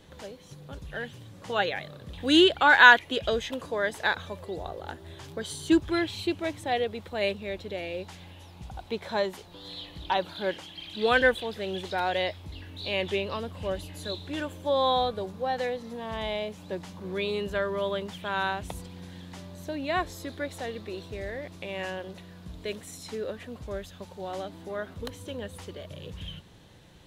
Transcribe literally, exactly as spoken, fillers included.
place on earth, Hawaii Island. We are at the Ocean Chorus at Hokuala. We're super, super excited to be playing here today because I've heard wonderful things about it. And being on the course, it's so beautiful, the weather's nice, the greens are rolling fast. So yeah, super excited to be here, and thanks to Ocean Chorus Hokuala for hosting us today.